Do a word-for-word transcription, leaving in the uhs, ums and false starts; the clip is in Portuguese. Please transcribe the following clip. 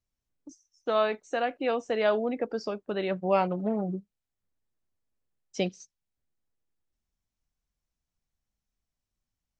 Só que será que eu seria a única pessoa que poderia voar no mundo? Tinha que...